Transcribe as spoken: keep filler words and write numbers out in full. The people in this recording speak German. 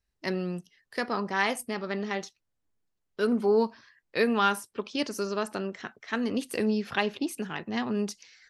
ähm, Körper und Geist, ne? Aber wenn halt irgendwo irgendwas blockiert ist oder sowas, dann kann, kann nichts irgendwie frei fließen halt, ne? Und